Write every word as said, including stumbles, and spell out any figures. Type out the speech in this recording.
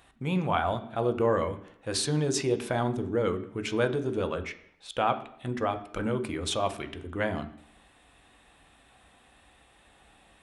Meanwhile, Alidoro, as soon as he had found the road which led to the village, stopped and dropped Pinocchio softly to the ground.